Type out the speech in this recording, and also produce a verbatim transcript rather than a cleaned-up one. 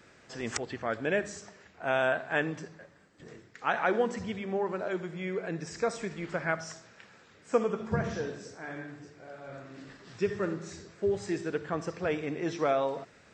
in forty-five minutes, uh, and I, I want to give you more of an overview and discuss with you perhaps some of the pressures and um, different forces that have come to play in Israel